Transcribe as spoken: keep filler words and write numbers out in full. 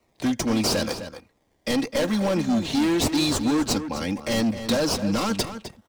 through twenty-seven. And everyone who hears these words of mine and does not